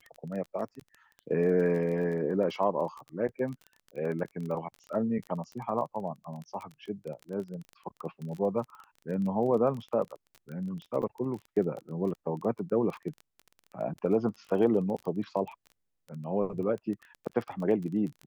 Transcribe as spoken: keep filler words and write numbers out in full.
الحكوميه بتاعتي آه الى اشعار اخر. لكن آه لكن لو هتسالني كنصيحه، لا طبعا انا انصحك بشده لازم تفكر في الموضوع ده، لان هو ده المستقبل، لان المستقبل كله في كده، هو اللي توجهات الدوله في كده. فانت لازم تستغل النقطه دي في صالحك، ان هو دلوقتي بتفتح مجال جديد